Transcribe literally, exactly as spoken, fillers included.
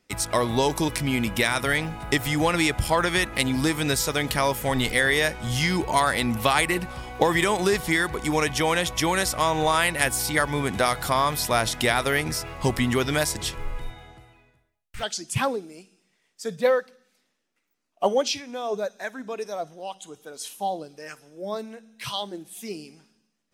It's our local community gathering. If you want to be a part of it and you live in the Southern California area, you are invited. Or if you don't live here but you want to join us, join us online at crmovement.com slash gatherings. Hope you enjoy the message. Actually telling me, he said, Derek, I want you to know that everybody that I've walked with that has fallen, they have one common theme,